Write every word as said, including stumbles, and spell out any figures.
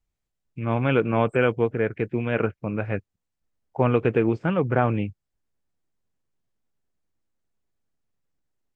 No me lo, no te lo puedo creer que tú me respondas eso. Con lo que te gustan los brownies.